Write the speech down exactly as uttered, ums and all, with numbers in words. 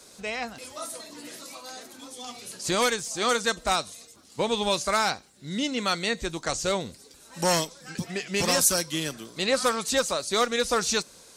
Senhores, senhores deputados, vamos mostrar minimamente educação. Bom, ministro, prosseguindo. Ministro da Justiça, senhor ministro da Justiça.